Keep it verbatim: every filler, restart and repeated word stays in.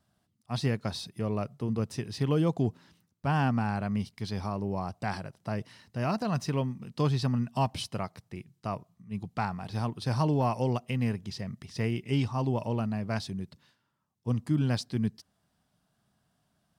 asiakas, jolla tuntuu, että sillä on joku päämäärä, mihinkä se haluaa tähdätä. Tai, tai ajatellaan, että sillä on tosi semmoinen abstrakti ta, niin kuin päämäärä. Se, halu, se haluaa olla energisempi. Se ei, ei halua olla näin väsynyt. On kyllästynyt